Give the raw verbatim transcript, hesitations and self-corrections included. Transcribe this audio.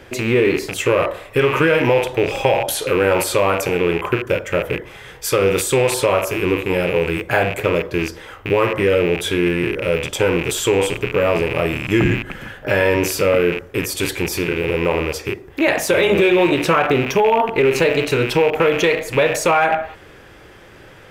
To use. That's right. It'll create multiple hops around sites and it'll encrypt that traffic. So the source sites that you're looking at or the ad collectors won't be able to uh, determine the source of the browsing, that is you, and so it's just considered an anonymous hit. Yeah, so in Google you type in Tor, it'll take you to the Tor project's website.